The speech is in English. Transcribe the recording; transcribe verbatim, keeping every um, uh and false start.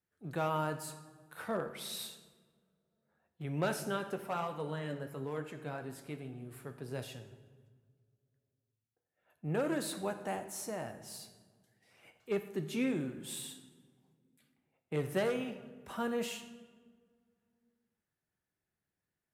God's curse. You must not defile the land that the Lord your God is giving you for possession. Notice what that says. If the Jews, if they punish